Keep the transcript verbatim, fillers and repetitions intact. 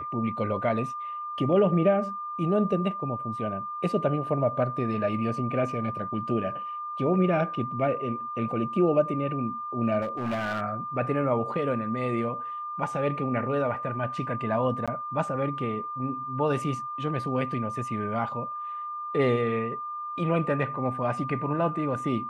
públicos locales, que vos los mirás y no entendés cómo funcionan. Eso también forma parte de la idiosincrasia de nuestra cultura. Que vos mirás que va, el, el colectivo va a tener un, una, una, va a tener un agujero en el medio, vas a ver que una rueda va a estar más chica que la otra, vas a ver que vos decís, yo me subo esto y no sé si me bajo, eh, y no entendés cómo fue. Así que por un lado te digo, sí,